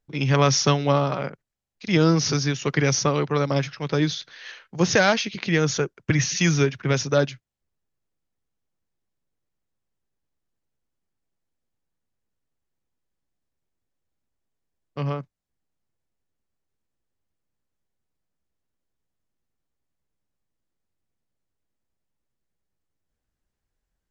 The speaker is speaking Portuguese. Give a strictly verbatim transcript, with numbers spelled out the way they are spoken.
em relação a crianças e sua criação e problemáticas quanto a isso. Você acha que criança precisa de privacidade? Aham.